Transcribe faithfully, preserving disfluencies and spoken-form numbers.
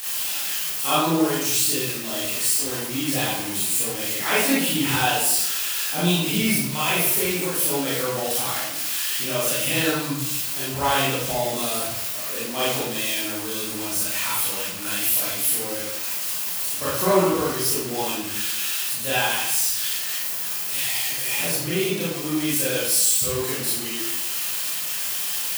I'm more interested in like exploring these avenues of filmmaking. I think he has, I mean, he's my favorite filmmaker of all time. You know, it's like him and Brian De Palma and Michael Mann are really the ones that have to like knife fight for it. But Cronenberg is the one that has made the movies that have spoken to me